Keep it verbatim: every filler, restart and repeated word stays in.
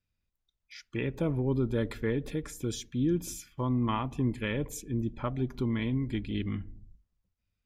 Später wurde der Quelltext des Spiels von Martin Graetz in die Public Domain gegeben.